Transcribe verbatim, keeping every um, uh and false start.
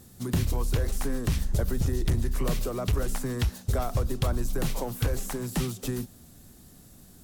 With the boss Xing, every day in the club, dollar pressing. Got all the banners, them confessing. Zeus J